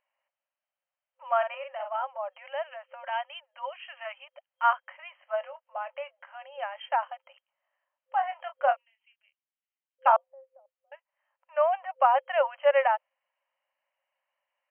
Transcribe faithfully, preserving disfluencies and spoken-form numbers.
મને નવા મોડ્યુલર રસોડાની દોષરહિત આખરી સ્વરૂપ માટે ઘણી આશા હતી, પરંતુ કમનસીબે કાઉન્ટરટોપ પર નોંધપાત્ર ઉજરડા